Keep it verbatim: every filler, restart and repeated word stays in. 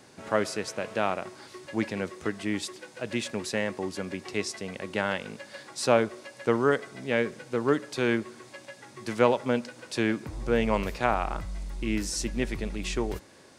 process that data, we can have produced additional samples and be testing again. So the route, you know, the route to development to being on the car is significantly short.